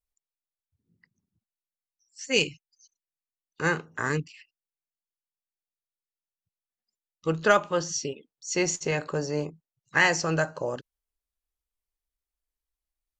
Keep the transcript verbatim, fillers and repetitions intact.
Sì, eh, anche. Purtroppo sì, sì, sì, è così. Eh, sono d'accordo.